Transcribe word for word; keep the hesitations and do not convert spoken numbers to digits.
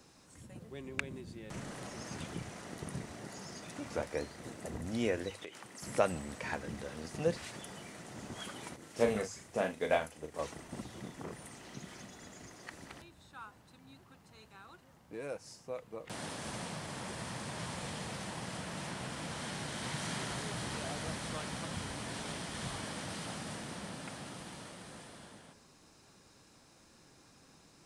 When, when is the end? Looks like a, a Neolithic sun calendar, doesn't it? Telling us it's time to go down to the pub. Shot Tim you could take out? Yes, that... that.